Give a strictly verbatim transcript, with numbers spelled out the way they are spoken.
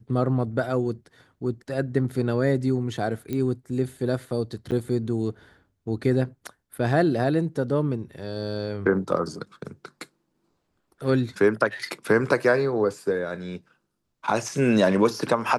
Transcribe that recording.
تتمرمط بقى وت... وتقدم في نوادي ومش عارف ايه، وتلف لفة وتترفض و... وكده. فهل هل انت ضامن آه... فهمت قصدك، فهمتك قولي. فهمتك فهمتك يعني، بس يعني حاسس ان يعني بص كام حد